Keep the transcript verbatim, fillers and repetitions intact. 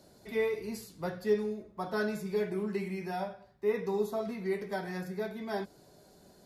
कि इस बच्चे नूं पता नहीं सीगा ड्यूल डिग्री दा ते दो साल दी वेट कर रहा सीगा कि मैं